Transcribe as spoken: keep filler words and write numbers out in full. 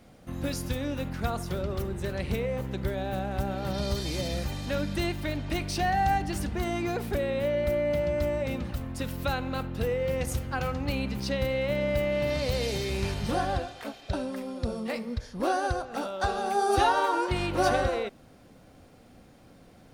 Push through the crossroads and I hit the ground, yeah. No different picture, just a bigger frame. To find my place, I don't need to change. Whoa, oh, oh, hey, whoa, oh, oh, don't need to change.